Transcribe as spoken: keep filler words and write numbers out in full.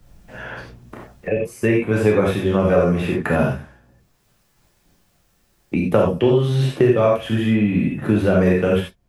Eu sei que você gosta de novela mexicana. Então, todos os estereótipos de, que os americanos